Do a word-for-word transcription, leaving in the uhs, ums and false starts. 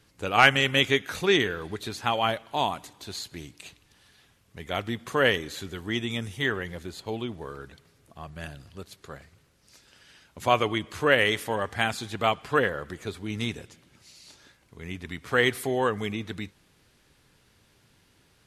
that I may make it clear which is how I ought to speak. May God be praised through the reading and hearing of his holy word. Amen. Let's pray. Father, we pray for our passage about prayer because we need it. We need to be prayed for and we need to be